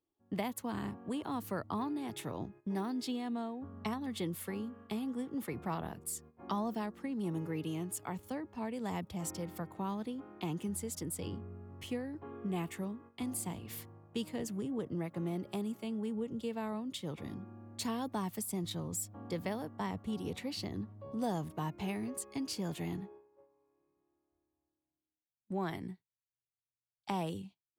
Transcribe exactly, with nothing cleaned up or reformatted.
That's why we offer all-natural, non-G M O, allergen-free, and gluten-free products. All of our premium ingredients are third-party lab tested for quality and consistency. Pure, natural, and safe. Because we wouldn't recommend anything we wouldn't give our own children. Child Life Essentials, developed by a pediatrician, loved by parents and children. one. A.